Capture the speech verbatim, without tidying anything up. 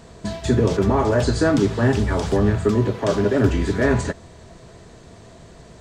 to build the Model S assembly plant in California from the Department of Energy's Advanced